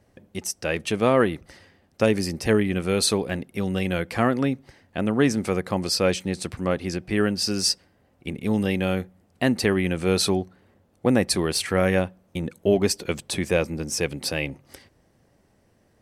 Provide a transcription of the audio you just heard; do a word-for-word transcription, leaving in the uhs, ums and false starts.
It's Dave Javari. Dave is in Terra Universal and Il Nino currently, and the reason for the conversation is to promote his appearances in Il Nino and Terra Universal when they tour Australia in August of two thousand seventeen.